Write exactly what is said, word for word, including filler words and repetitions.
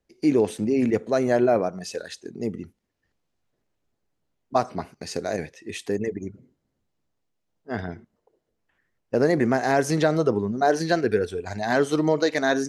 İl olsun diye il yapılan yerler var mesela, işte ne bileyim. Batman mesela, evet, işte ne bileyim. Hı hı. Ya da ne bileyim, ben Erzincan'da da bulundum. Erzincan da biraz öyle. Hani Erzurum oradayken Erzincan